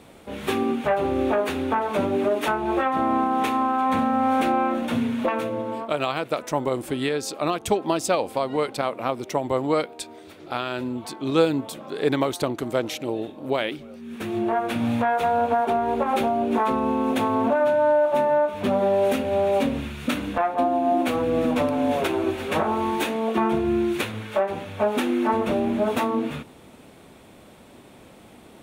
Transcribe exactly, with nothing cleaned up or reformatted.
And I had that trombone for years, and I taught myself. I worked out how the trombone worked and learned in a most unconventional way.